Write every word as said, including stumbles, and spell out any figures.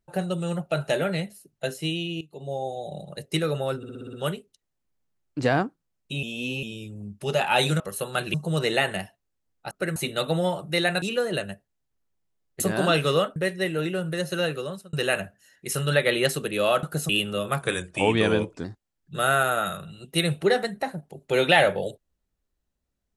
buscándome unos pantalones, así como estilo como el Money. ¿Ya? Y puta, hay unos que son más lindos como de lana. Ah, pero sí, no como de lana, hilo de lana. Son como ¿Ya? algodón, en vez de los hilos, en vez de hacerlo de algodón, son de lana. Y son de una calidad superior, que son lindos, más calentitos, Obviamente. más... Tienen puras ventajas, po. Pero claro, po,